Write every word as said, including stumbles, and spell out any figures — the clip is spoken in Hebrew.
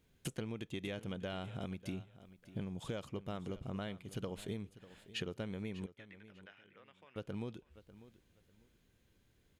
התלמוד את ידיעת המדע האמיתי. הוא מוכיח לא פעם ולא פעמיים כיצד הרופאים של אותם ימים. והתלמוד